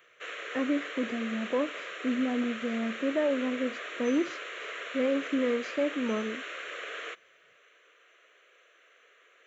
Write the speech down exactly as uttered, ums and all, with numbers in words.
Ha viscut al Japó, la literatura i altres països i ha influenciat molt.